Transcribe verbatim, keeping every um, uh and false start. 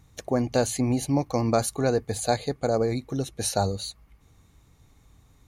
Cuenta asimismo con báscula de pesaje para vehículos pesados.